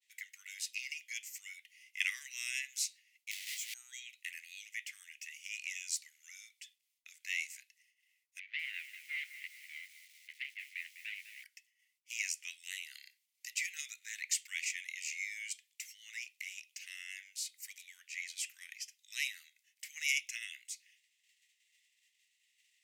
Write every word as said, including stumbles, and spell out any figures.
who can produce any good fruit in our lives, in this world, and in all of eternity. He is the root of David. He is the Lamb. Did you know that that expression is used twenty-eight times for the Lord Jesus Christ? Lamb, twenty-eight times.